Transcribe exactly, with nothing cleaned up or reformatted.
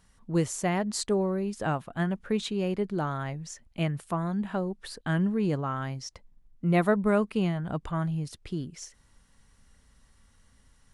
with sad stories of unappreciated lives and fond hopes unrealized, never broke in upon his peace.